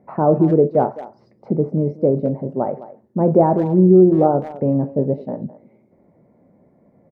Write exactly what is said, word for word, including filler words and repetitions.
how he would adjust to this new stage in his life. My dad really loved being a physician.